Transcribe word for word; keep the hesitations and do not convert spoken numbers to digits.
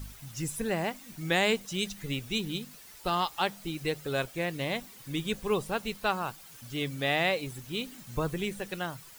जिसलै में एह् चीज खरीदी ही तां हट्टी दे क्लर्कै ने मिगी भरोसा दित्ता हा जे में इसगी बदली सकनां।